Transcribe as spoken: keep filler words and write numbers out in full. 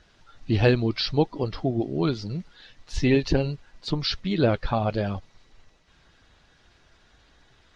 wie Helmut Schmuck und Hugo Olsen zählten zum Spielerkader.